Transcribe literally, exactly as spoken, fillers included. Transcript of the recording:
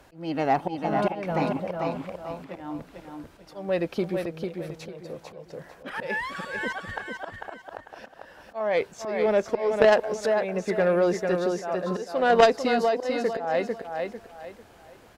Me to that whole that thing, thing, thing, thing, you know. It's one way to keep you to keep you from turning to a quilter. Okay. All right, so All right, you want to so close that, that screen if you're going to really stitch this. This one I like to use like laser guide.